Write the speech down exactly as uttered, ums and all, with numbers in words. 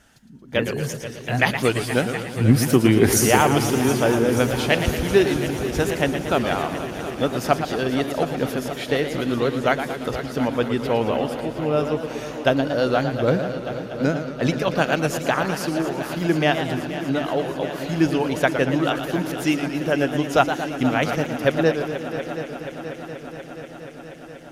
Ganz, ganz, ganz merkwürdig, ne? Mysteriös. Ja, mysteriös, weil, weil wahrscheinlich viele in diesem Prozess keinen Drucker mehr haben. Ne, das habe ich äh, jetzt auch wieder festgestellt. Wenn du Leuten sagst, das musst du mal bei dir zu Hause ausdrucken oder so, dann äh, sagen die, ne? Liegt auch daran, dass gar nicht so viele mehr, also, ne, auch, auch viele so, ich sag ja null acht fünfzehn Internetnutzer, dem reicht halt ein Tablet.